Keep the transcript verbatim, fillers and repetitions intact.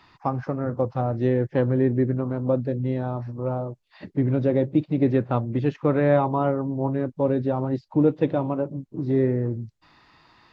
ফাংশনের কথা, যে ফ্যামিলির বিভিন্ন মেম্বারদের নিয়ে আমরা বিভিন্ন জায়গায় পিকনিকে যেতাম। বিশেষ করে আমার মনে পড়ে যে আমার স্কুলের থেকে আমার যে